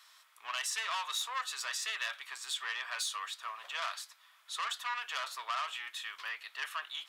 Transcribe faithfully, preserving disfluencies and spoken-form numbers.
When I say all the sources, I say that because this radio has source tone adjust. Source tone adjust allows you to make a different E